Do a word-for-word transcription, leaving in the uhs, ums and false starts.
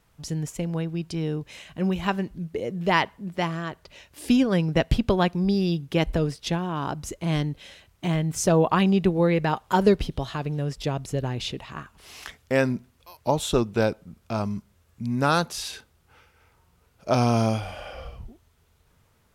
in the same way we do. And we haven't that, that feeling that people like me get those jobs. And, and so I need to worry about other people having those jobs that I should have. And also that, um, not, uh,